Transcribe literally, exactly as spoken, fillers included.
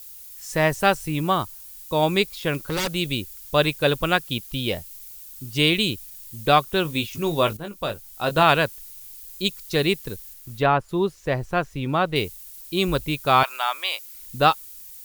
सहसा सिम्हा कामिक श्रृंखला दी बी परिकल्पना कीती ऐ, जेह्‌ड़ी डाक्टर विष्णुवर्धन पर अधारत इक चरित्र जासूस सहसा सिम्हा दे हिम्मती कारनामें दा